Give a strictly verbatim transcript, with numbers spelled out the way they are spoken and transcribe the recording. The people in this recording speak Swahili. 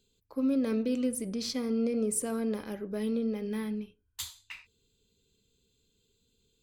Kumi na mbili zidisha nne ni sawa na arobaini na nane.